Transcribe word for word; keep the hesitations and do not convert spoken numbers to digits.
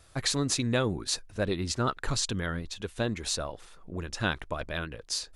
Excellency knows that it is not customary to defend yourself when attacked by bandits.